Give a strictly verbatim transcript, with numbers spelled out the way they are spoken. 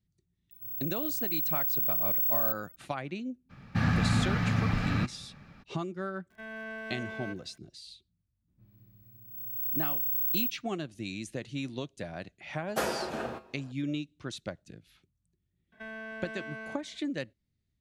And those that he talks about are fighting, the search for peace, hunger, and homelessness. Now, each one of these that he looked at has a unique perspective. But the question that